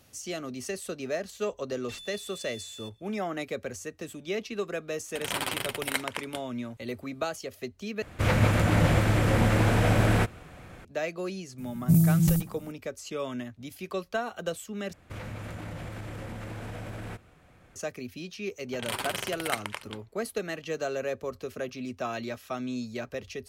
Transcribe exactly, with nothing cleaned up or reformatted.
siano di sesso diverso o dello stesso sesso, unione che per sette su dieci dovrebbe essere sancita con il matrimonio e le cui basi affettive da egoismo, mancanza di comunicazione, difficoltà ad assumere sacrifici e di adattarsi all'altro. Questo emerge dal report Fragile Italia, famiglia, percezione